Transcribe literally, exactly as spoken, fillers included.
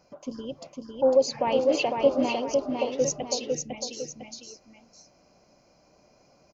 who was widely recognized for his achievements.